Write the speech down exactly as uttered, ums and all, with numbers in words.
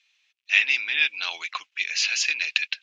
Any minute now we could be assassinated.